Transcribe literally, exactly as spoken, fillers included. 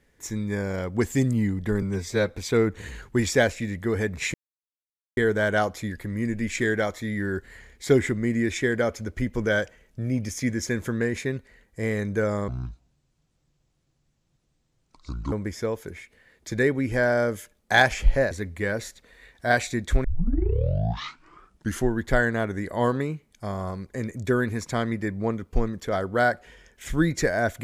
It's in, uh, within you during this episode. We just ask you to go ahead and share that out to your community, share it out to your social media, share it out to the people that need to see this information, and um, don't be selfish. Today we have Ash Hess as a guest. Ash did twenty before retiring out of the Army, um, and during his time he did one deployment to Iraq, three to Afghanistan.